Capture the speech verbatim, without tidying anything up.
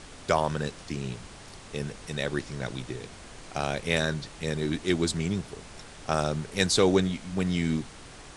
dominant theme in in everything that we did, uh, and and it, it was meaningful. Um, and so when you when you